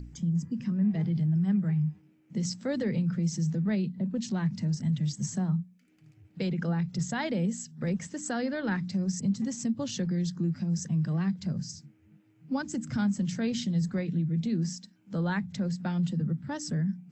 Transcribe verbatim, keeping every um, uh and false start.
proteins become embedded in the membrane. This further increases the rate at which lactose enters the cell. Beta-galactosidase breaks the cellular lactose into the simple sugars glucose and galactose. Once its concentration is greatly reduced, the lactose bound to the repressor